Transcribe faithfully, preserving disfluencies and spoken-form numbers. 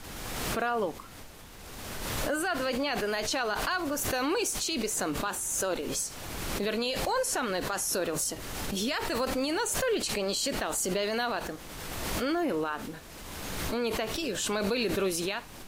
Пролог. За два дня до начала августа мы с Чибисом поссорились. Вернее, он со мной поссорился. Я-то вот ни на столечко не считал себя виноватым. Ну и ладно. Не такие уж мы были друзья.